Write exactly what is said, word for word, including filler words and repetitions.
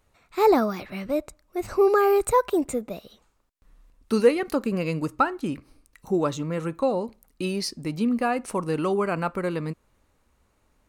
Hello, White Rabbit. With whom are you talking today? Today I'm talking again with Panji, who, as you may recall, is the gym guide for the lower and upper elementary.